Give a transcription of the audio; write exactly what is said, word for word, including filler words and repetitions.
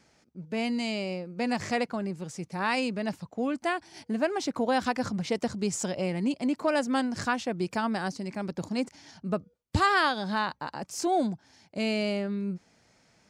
בין, בין החלק האוניברסיטאי, בין הפקולטה, לבין מה שקורה אחר כך בשטח בישראל. אני, אני כל הזמן חשה, בעיקר מאז שאני כאן בתוכנית, בפער העצום